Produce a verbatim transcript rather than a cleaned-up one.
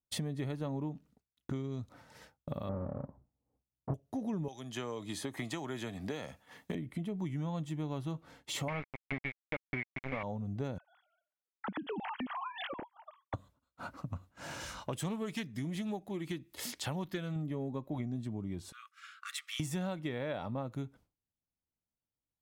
치면지 회장으로 그 어, 복국을 먹은 적이 있어요. 굉장히 오래전인데 굉장히 뭐 유명한 집에 가서 시원하게 나오는데 아, 저는 왜 이렇게 음식 먹고 이렇게 잘못되는 경우가 꼭 있는지 모르겠어요. 아주 미세하게 아마 그